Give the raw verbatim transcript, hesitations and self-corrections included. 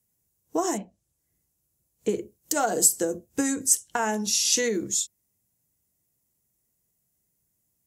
Why? It does the boots and shoes.